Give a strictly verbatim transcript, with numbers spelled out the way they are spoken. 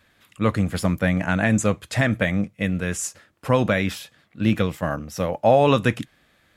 looking for something and ends up temping in this probate legal firm. So all of the